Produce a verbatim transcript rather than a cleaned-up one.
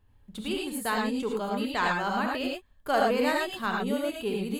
વાજબી હિસ્સાની ચૂકવણી ટાળવા માટે કરવેરાની ખામીઓને કેવી